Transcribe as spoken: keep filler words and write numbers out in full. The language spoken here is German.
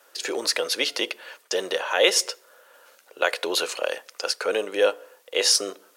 ist für uns ganz wichtig, denn der heißt laktosefrei. Das können wir essen